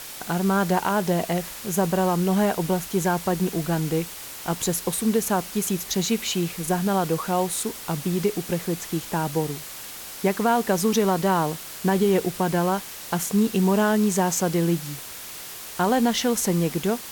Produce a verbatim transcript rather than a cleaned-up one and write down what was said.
Armáda A D F zabrala mnohé oblasti západní Ugandy a přes osmdesát tisíc přeživších zahnala do chaosu a bídy uprchlických táborů. Jak válka zuřila dál, naděje upadala a s ní i morální zásady lidí. Ale našel se někdo,